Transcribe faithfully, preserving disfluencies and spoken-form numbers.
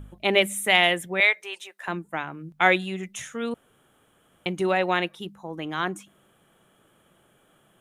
And it says, where did you come from? Are you true? And do I want to keep holding on to you?